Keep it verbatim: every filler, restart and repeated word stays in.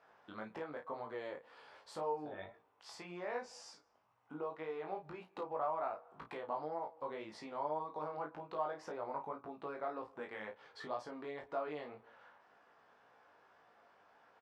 ¿me entiendes? Como que, so, sí. si es lo que hemos visto por ahora, que vamos, ok, si no cogemos el punto de Alexa y vámonos con el punto de Carlos, de que si lo hacen bien está bien,